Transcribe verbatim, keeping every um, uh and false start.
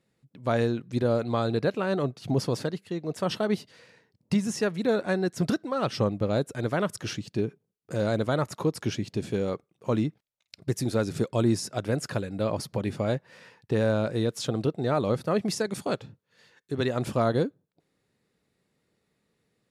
weil wieder mal eine Deadline und ich muss was fertig kriegen. Und zwar schreibe ich dieses Jahr wieder eine, zum dritten Mal schon bereits, eine Weihnachtsgeschichte, äh, eine Weihnachtskurzgeschichte für Olli, beziehungsweise für Ollis Adventskalender auf Spotify, der jetzt schon im dritten Jahr läuft. Da habe ich mich sehr gefreut über die Anfrage.